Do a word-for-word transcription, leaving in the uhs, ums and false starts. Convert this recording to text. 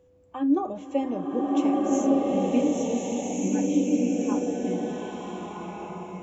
I'm not a fan of book chats and bits much too hard to